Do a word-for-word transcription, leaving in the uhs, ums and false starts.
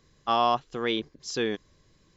R three soon.